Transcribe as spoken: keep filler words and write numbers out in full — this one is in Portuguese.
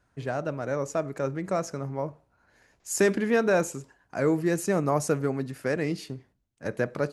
Jada amarela, sabe? Aquelas bem clássicas, normal. Sempre vinha dessas. Aí eu vi assim, ó, nossa, veio uma diferente. É até pra